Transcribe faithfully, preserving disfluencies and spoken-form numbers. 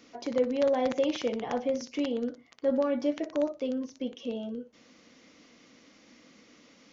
to the realization of his dream, the more difficult things became.